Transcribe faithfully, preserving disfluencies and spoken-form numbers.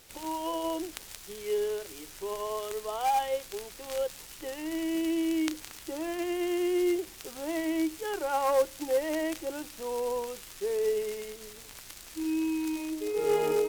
Boom, hier ist vorbei und tut die, die, welche raus, Nägel so stehen.